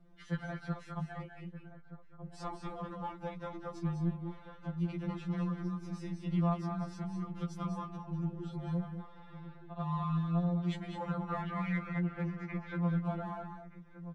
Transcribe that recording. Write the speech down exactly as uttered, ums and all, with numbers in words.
Sám jsem navrhoval tady tato smězu a díky té naší organizaci si jezdí diváci na si budou představovat hudbu z něho. A když mi to neukáže, jak ten třeba vypadá,